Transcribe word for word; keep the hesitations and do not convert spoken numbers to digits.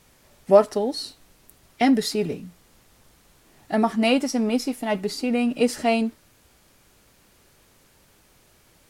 wortels en bezieling. Een magnetische missie vanuit bezieling is geen